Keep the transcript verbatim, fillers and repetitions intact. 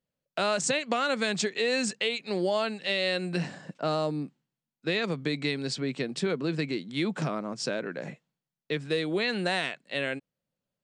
Uh, Saint Bonaventure is eight and one, and um, they have a big game this weekend too. I believe they get UConn on Saturday. If they win that and are